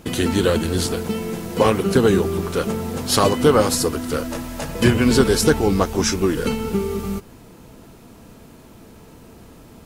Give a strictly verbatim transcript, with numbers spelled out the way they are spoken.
Kendi iradenizle, varlıkta ve yoklukta, sağlıkta ve hastalıkta birbirinize destek olmak koşuluyla.